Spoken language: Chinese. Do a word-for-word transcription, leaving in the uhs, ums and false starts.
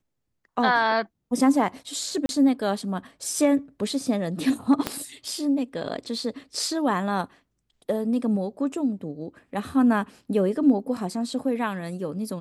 哦，呃，我想起来，是不是那个什么仙，不是仙人跳，是那个就是吃完了，呃，那个蘑菇中毒，然后呢，有一个蘑菇好像是会让人有那种